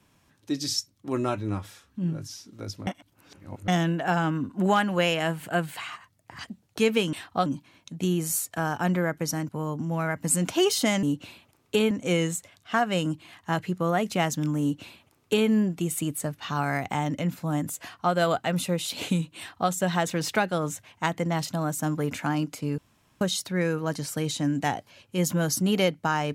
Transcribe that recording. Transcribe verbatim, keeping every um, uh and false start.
They just were not enough. Mm. That's that's my... And um, one way of, of giving these uh, underrepresented more representation in is having uh, people like Jasmine Lee in these seats of power and influence, although I'm sure she also has her struggles at the National Assembly trying to push through legislation that is most needed by